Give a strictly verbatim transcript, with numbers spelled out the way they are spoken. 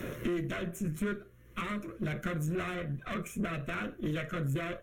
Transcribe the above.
et d'altitude entre la cordillère occidentale et la cordillère